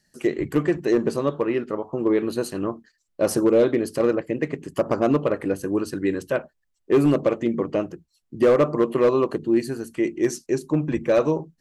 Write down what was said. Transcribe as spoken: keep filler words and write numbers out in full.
que creo que empezando por ahí el trabajo en gobierno es ese, ¿no? Asegurar el bienestar de la gente que te está pagando para que le asegures el bienestar. Es una parte importante. Y ahora, por otro lado, lo que tú dices es que es, es complicado